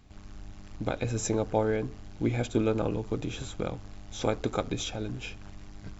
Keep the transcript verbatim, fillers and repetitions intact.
but as a Singaporean we have to learn our local dishes well so I took up this challenge